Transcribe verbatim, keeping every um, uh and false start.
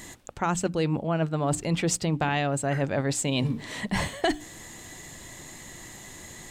possibly one of the most interesting bios I have ever seen.